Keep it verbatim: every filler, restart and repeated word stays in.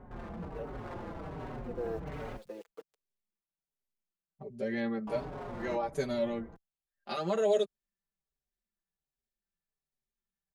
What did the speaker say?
كده تمام زي الفل. طب ده جامد ده، جوعتنا يا راجل. انا مره برضه